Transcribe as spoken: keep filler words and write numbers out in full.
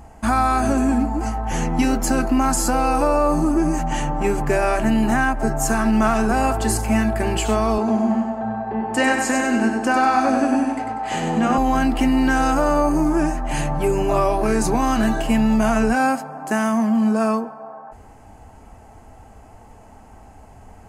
You took my soul. You've got an appetite my love just can't control. Dance in the dark, no one can know. You always wanna keep my love down low.